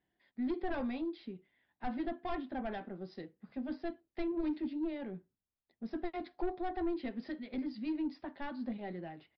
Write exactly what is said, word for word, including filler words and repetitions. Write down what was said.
Literalmente, a vida pode trabalhar para você, porque você tem muito dinheiro. Você perde completamente. Você, eles vivem destacados da realidade.